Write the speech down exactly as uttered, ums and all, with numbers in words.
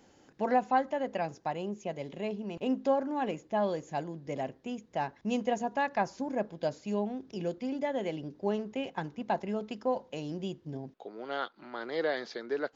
por la falta de transparencia del régimen en torno al estado de salud del artista, mientras ataca su reputación y lo tilda de delincuente, antipatriótico e indigno. Como una manera de encender las